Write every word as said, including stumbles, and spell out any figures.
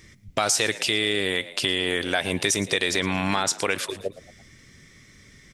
va a hacer que, que la gente se interese más por el fútbol.